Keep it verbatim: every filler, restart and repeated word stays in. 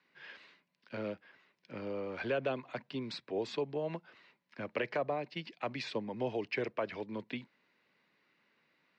hľadám, akým spôsobom prekabátiť, aby som mohol čerpať hodnoty